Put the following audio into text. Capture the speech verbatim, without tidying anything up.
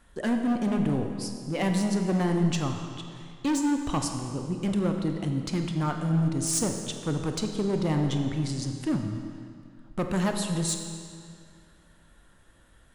The open inner doors, the absence of the man in charge. Isn't it possible that we interrupted an attempt not only to search for the particular damaging pieces of film, but perhaps to destroy